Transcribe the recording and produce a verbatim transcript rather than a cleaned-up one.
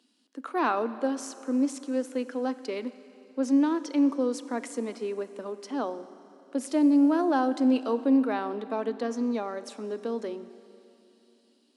The crowd, thus promiscuously collected, was not in close proximity with the hotel, but standing well out in the open ground about a dozen yards from the building.